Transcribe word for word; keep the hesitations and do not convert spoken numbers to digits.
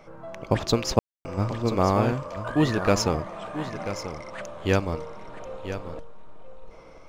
Auch zum zweiten. Machen wir mal Gruselgasse. Gruselgasse. Ja, Mann. Ja, Mann.